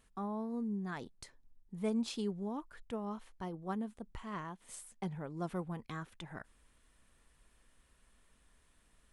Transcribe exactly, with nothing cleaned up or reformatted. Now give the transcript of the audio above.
all night. Then she walked off by one of the paths, and her lover went after her.